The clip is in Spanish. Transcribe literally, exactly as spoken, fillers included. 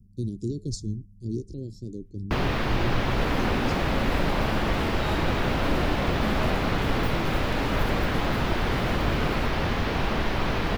En aquella ocasión había trabajado con...